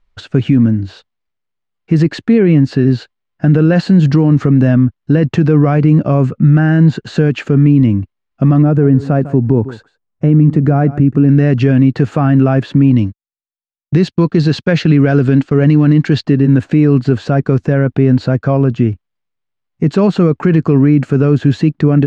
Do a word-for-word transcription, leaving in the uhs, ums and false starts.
for humans. His experiences and the lessons drawn from them led to the writing of Man's Search for Meaning, among other insightful books, aiming to guide people in their journey to find life's meaning. This book is especially relevant for anyone interested in the fields of psychotherapy and psychology. It's also a critical read for those who seek to understand